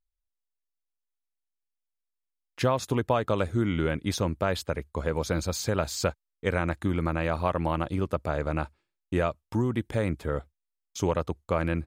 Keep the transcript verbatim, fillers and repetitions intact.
Charles tuli paikalle hyllyen ison päistärikkohevosensa selässä eräänä kylmänä ja harmaana iltapäivänä, ja Broody Painter, suoratukkainen,